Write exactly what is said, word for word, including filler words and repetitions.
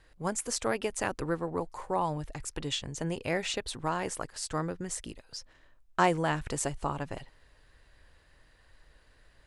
Once the story gets out, the river will crawl with expeditions, and the airships rise like a storm of mosquitoes. I laughed as I thought of it.